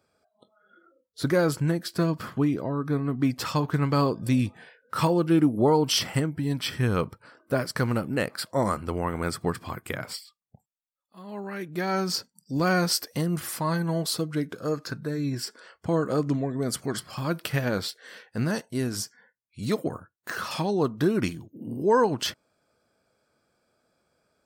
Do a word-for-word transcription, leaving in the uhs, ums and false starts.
So guys, next up, we are going to be talking about the Call of Duty World Championship. That's coming up next on the Warring Man Sports Podcast. Alright guys, last and final subject of today's part of the Warring Man Sports Podcast, and that is your Call of Duty World Championship.